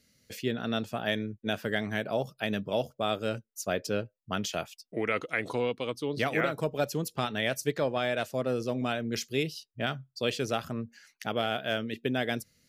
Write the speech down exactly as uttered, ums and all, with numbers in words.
vielen anderen Vereinen in der Vergangenheit auch eine brauchbare zweite Mannschaft. Oder ein Kooperations- Ja, oder ja. ein Kooperationspartner. Ja, Zwickau war ja da vor der Saison mal im Gespräch. Ja, solche Sachen. Aber ähm, ich bin da ganz